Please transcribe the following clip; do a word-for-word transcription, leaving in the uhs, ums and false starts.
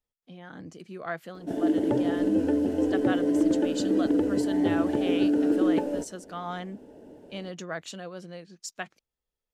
And if you are feeling flooded again, step out of the situation, let the person know, hey, I feel like this has gone in a direction I wasn't expecting.